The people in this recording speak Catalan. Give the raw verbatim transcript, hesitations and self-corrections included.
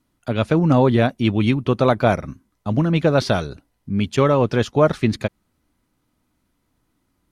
Agafeu una olla i bulliu tota la carn, amb una mica de sal, mitja hora o tres quarts fins que